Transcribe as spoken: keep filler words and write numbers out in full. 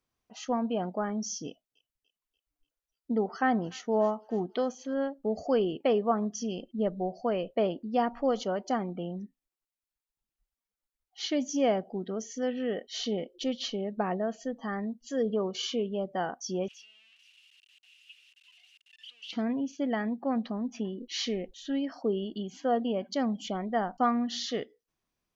双边关系。鲁汉尼说，古多斯不会被忘记，也不会被压迫者占领。世界古多斯日是支持巴勒斯坦自由事业的节组成伊斯兰共同体是摧毁以色列政权的方式。